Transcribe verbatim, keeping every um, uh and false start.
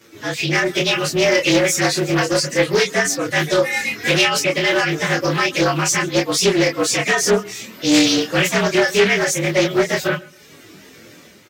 Al final teníamos miedo de que llevese las últimas dos o tres vueltas, por tanto teníamos que tener la ventaja con Mike lo más amplia posible por si acaso, y con esta motivación en las setenta y uno vueltas fueron